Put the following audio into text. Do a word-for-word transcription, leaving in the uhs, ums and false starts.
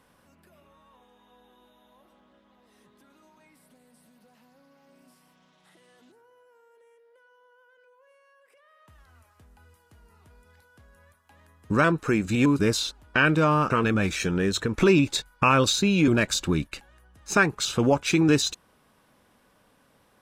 RAM preview this, and our animation is complete. I'll see you next week. Thanks for watching this.